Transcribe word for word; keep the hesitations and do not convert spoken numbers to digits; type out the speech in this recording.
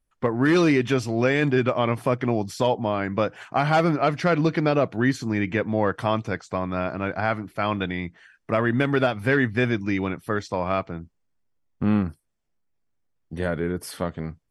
but really it just landed on a fucking old salt mine. But I haven't, I've tried looking that up recently to get more context on that, and I, I haven't found any, but I remember that very vividly when it first all happened. Mm. Yeah, dude, it's fucking,